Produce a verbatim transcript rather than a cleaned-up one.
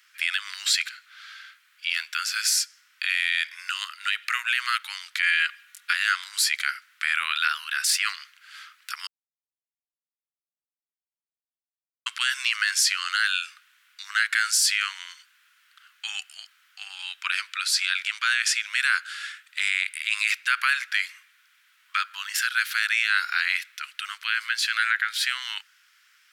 tienen música. Y entonces eh, no, no hay problema con que haya música, pero la duración, estamos, no puedes ni mencionar una canción o, o, o por ejemplo, si alguien va a decir, mira, eh, en esta parte Bad Bunny se refería a esto, tú no puedes mencionar la canción o